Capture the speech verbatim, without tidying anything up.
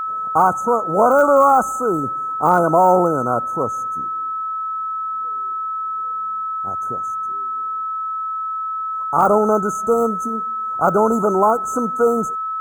I tr- whatever I see, I am all in. I trust you. I trust you. I don't understand you. I don't even like some things.